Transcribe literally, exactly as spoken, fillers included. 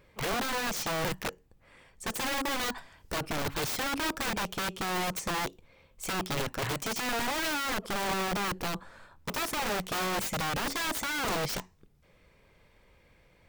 レオナは進学。卒業後は東京のファッション業界で経験を積み、せんきゅうひゃくはちじゅうななねん沖縄を出ると、お父さんが経営するロジャースに入社。